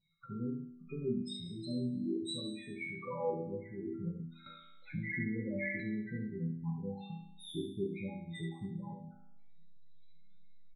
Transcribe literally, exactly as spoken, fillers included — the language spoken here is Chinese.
可能跟以前相比效率确实高，但是可能还是那段时间的重点把握好，所以会有这样的一些困扰。